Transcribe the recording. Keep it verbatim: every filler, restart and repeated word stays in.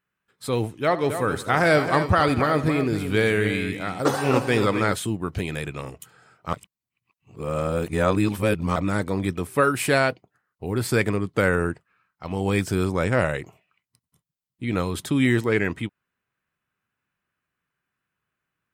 So y'all go first. I have. I'm probably. My opinion is very. Uh, this is one of the things I'm not super opinionated on. Uh, yeah, I'm not gonna get the first shot or the second or the third. I'm gonna wait till it's like, all right, you know, it's two years later and people.